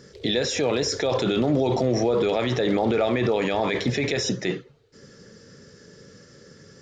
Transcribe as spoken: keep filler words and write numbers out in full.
Il assure l'escorte de nombreux convois de ravitaillement de l'Armée d'Orient avec efficacité.